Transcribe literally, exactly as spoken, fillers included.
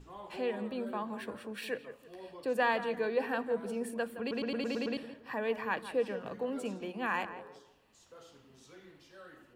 黑人病房和手术室。就在这个约翰霍普金斯的弗利海瑞塔确诊了宫颈鳞癌。